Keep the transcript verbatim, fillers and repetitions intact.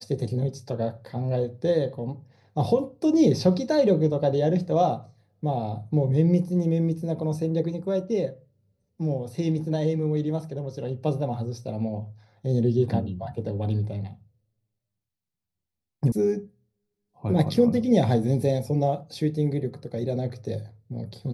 して敵の位置とか考えて、こう、まあ、本当に初期体力とかでやる人は、まあ、もう綿密に綿密なこの戦略に加えて、もう精密なエイムもいりますけど、もちろん一発でも外したらもうエネルギー管理負けて終わりみたいな。普通、まあ、基本的には、はい、全然そんなシューティング力とかいらなくて、もう基本